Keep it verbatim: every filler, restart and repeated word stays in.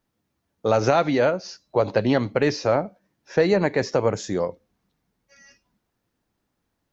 Les àvies, quan tenien pressa, feien aquesta versió.